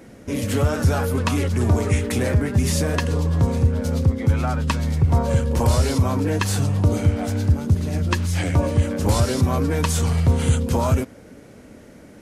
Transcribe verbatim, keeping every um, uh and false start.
These drugs, I forget the way clarity settle. I forget a lot of things. Part of my mental, hey, part of my mental, part of